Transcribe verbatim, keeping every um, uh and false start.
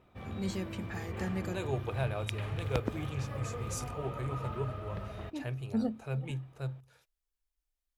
那些品牌的那个那个我不太了解，那个不一定是必需品，洗头我可以用很多很多产品啊，它的密它